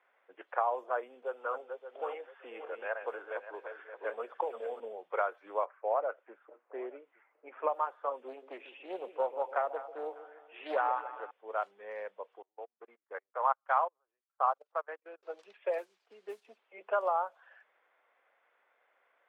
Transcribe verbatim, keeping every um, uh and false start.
de causa ainda não conhecida, né? Por exemplo, é muito comum no Brasil afora as pessoas terem inflamação do intestino provocada por giardia, por ameba, por lombriga. Então a causa a gente sabe através do exame de fezes que identifica lá